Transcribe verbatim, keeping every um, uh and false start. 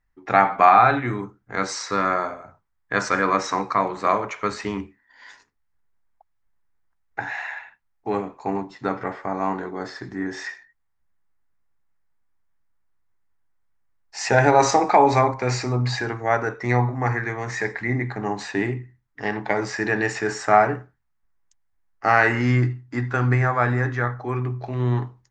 trabalho essa, essa relação causal, tipo assim, pô, como que dá pra falar um negócio desse? Se a relação causal que está sendo observada tem alguma relevância clínica, não sei, aí no caso seria necessária, aí e também avalia de acordo com